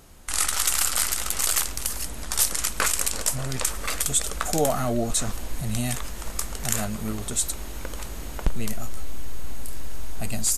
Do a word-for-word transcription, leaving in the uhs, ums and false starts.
we just pour our water in here, and then we will just lean it up against